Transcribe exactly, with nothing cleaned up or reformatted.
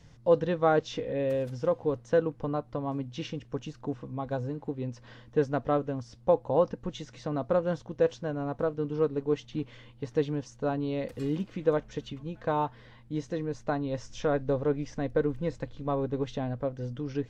odrywać wzroku od celu. Ponadto mamy dziesięć pocisków w magazynku, więc to jest naprawdę spoko. Te pociski są naprawdę skuteczne, na naprawdę duże odległości jesteśmy w stanie likwidować przeciwnika, jesteśmy w stanie strzelać do wrogich snajperów, nie z takich małych odległości, ale naprawdę z dużych